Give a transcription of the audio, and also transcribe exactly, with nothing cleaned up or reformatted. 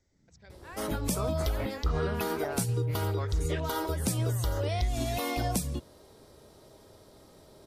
That's kind of